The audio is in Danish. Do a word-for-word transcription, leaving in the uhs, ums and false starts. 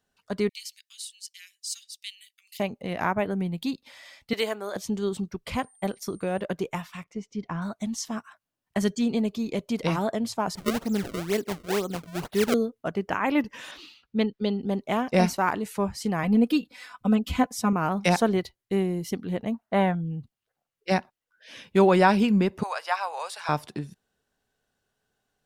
Og det er jo det, som jeg også synes er så spændende omkring øh, arbejdet med energi. Det er det her med, at sådan, du ved, sådan, du kan altid gøre det, og det er faktisk dit eget ansvar. Altså din energi er dit ja. eget ansvar. Selvfølgelig kan man få hjælp og råd, og man kan blive støttet, og det er dejligt. Men, men man er ja. ansvarlig for sin egen energi, og man kan så meget, ja. så lidt, øh, simpelthen. Ikke? Um... Ja, jo, og jeg er helt med på, at jeg har jo også haft... Øh,